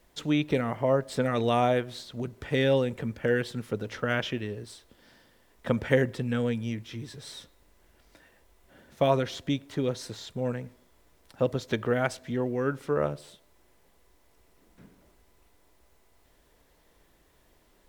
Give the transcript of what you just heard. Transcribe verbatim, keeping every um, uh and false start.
this week in our hearts and our lives would pale in comparison for the trash it is compared to knowing you, Jesus. Father, speak to us this morning. Help us to grasp your word for us.